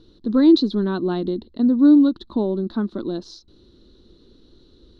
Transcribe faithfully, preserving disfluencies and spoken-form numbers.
The branches were not lighted, and the room looked cold and comfortless.